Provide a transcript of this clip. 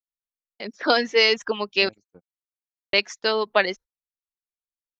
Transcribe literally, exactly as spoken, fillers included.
Entonces, como que Cierto. texto parece